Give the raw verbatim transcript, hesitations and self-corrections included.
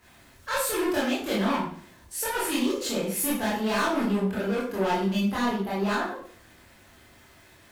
Assolutamente no! Sono felice se parliamo di un prodotto alimentare italiano